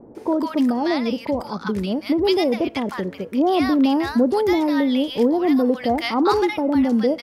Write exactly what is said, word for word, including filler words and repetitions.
கோடிக்கு மேல இருக்கும் அப்படின்னு மிகுந்த எதிர்பார்ப்பு இருக்கு. ஏன் அப்படின்னா முதல் நாள்லயே உலகம் முழுக்க அமரன் படம் வந்து